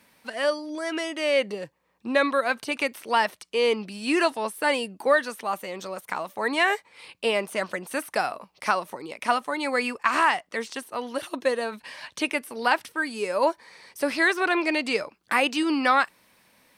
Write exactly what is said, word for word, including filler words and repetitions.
A limited number of tickets left in beautiful, sunny, gorgeous Los Angeles, California, and San Francisco, California. California, where you at? There's just a little bit of tickets left for you. So here's what I'm going to do. I do not